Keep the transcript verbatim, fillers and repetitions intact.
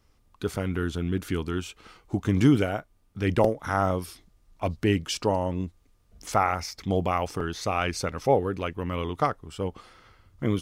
defenders and midfielders who can do that. They don't have a big, strong, fast, mobile for his size center forward like Romelu Lukaku. So it was